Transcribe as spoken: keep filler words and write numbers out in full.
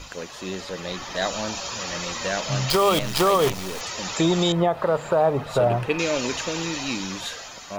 Like, see this, I made that one, and I made that one. Joy, Joy, ты меня красавица. So depending on which one you use,